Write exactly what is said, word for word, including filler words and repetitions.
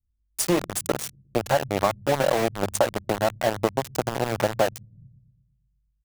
Ziel ist es, den Teilnehmern ohne erhobenen Zeigefinger einen bewussteren Umgang beizubringen.